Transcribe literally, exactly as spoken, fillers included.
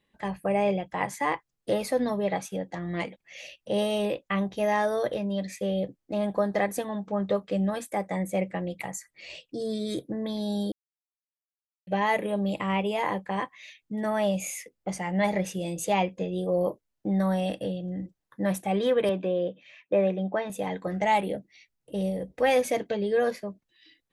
afuera de la casa, eso no hubiera sido tan malo. Eh, han quedado en irse, en encontrarse en un punto que no está tan cerca a mi casa. Y mi barrio, mi área acá no es, o sea, no es residencial, te digo, no, e- em, no está libre de, de delincuencia, al contrario, eh, puede ser peligroso.